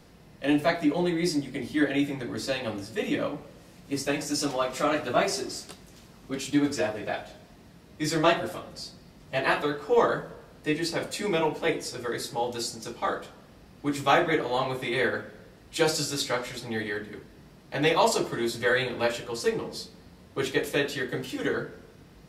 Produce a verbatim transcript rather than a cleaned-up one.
And in fact, the only reason you can hear anything that we're saying on this video is thanks to some electronic devices, which do exactly that. These are microphones, and at their core, they just have two metal plates a very small distance apart, which vibrate along with the air, just as the structures in your ear do. And they also produce varying electrical signals, which get fed to your computer,